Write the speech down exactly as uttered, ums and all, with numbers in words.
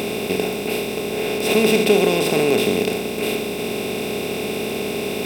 상식적으로 사는 것입니다.